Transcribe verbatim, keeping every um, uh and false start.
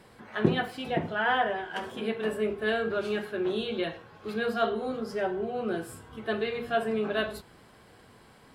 A minha filha Clara, aqui representando a minha família, os meus alunos e alunas, que também me fazem lembrar dos